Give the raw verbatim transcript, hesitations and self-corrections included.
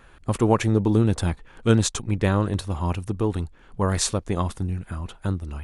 After watching the balloon attack, Ernest took me down into the heart of the building, where I slept the afternoon out and the night.